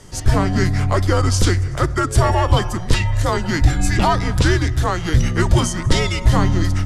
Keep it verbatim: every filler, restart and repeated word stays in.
It's Kanye, I gotta say, at that time I like to meet Kanye. See, I invented Kanye, it wasn't any Kanye's.